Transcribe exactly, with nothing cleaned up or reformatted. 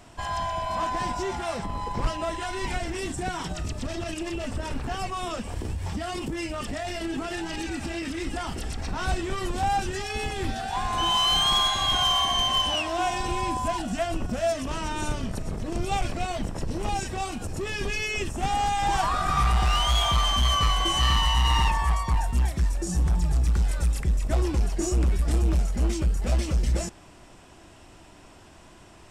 Ok, chicos, cuando yo diga Ibiza, todo el mundo saltamos. Jumping, ok, everybody in the say Ibiza. Are you ready? Ladies and gentlemen, welcome, welcome to Ibiza!